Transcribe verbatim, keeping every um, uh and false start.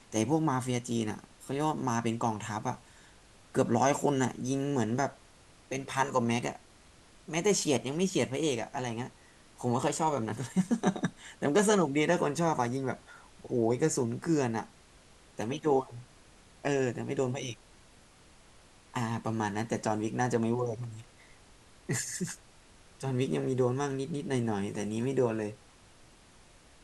แต่พวกมาเฟียจีนอ่ะเขาเรียกว่ามาเป็นกองทัพอ่ะเกือบร้อยคนอ่ะยิงเหมือนแบบเป็นพันกว่าแม็กอ่ะแม้แต่เฉียดยังไม่เฉียดพระเอกอ่ะอะไรเงี้ยผมไม่ค่อยชอบแบบนั้น แต่มันก็สนุกดีถ้าคนชอบอ่ะยิงแบบโอ้ยกระสุนเกลือนอ่ะแต่ไม่โดนเออแต่ไม่โดนพระเอกอ่าประมาณนั้นแต่จอห์นวิกน่าจะไม่เวิร์กเท่านี้จอห์นวิกยังมีโดนบ้างนิดนิดหน่อยหน่อยๆแต่นี้ไม่โดนเลย